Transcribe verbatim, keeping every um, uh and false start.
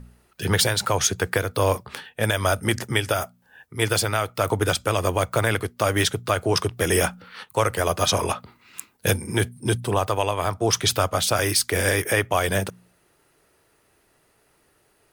esimerkiksi ensi kausi sitten kertoo enemmän, että mit, miltä, miltä se näyttää, kun pitäisi pelata vaikka neljäkymmentä tai viisikymmentä tai kuusikymmentä peliä korkealla tasolla. Et nyt, nyt tullaan tavallaan vähän puskista ja päässään iskee, ei, ei paineita.